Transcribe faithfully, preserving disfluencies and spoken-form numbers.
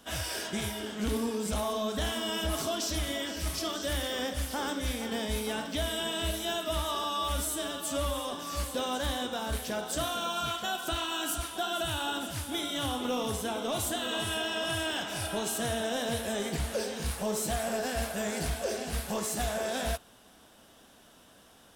این روزا دل خوشی شده همینه یک گریه واسه تو داره برکت تا نفس دارم میام روزت حسین حسین حسین حسین